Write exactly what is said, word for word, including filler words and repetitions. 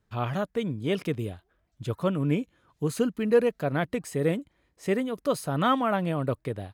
ᱦᱟᱦᱟᱲᱟᱜ ᱛᱮᱧ ᱧᱮᱞ ᱠᱮᱫᱮᱭᱟ ᱡᱚᱠᱷᱚᱱ ᱩᱱᱤ ᱩᱥᱩᱞ ᱯᱤᱸᱰᱟᱹ ᱨᱮ ᱠᱚᱨᱱᱟᱴᱤᱠ ᱥᱮᱨᱮᱧ ᱥᱮᱨᱮᱧ ᱚᱠᱛᱚ ᱥᱟᱱᱟᱢ ᱟᱲᱟᱝᱼᱮ ᱚᱰᱚᱠ ᱠᱮᱫᱟ ᱾